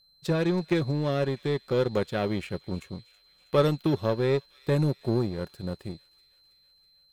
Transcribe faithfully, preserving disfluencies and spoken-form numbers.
વિચાર્યું કે હું આ રીતે કર બચાવી શકું છું, પરંતુ હવે તેનો કોઈ અર્થ નથી.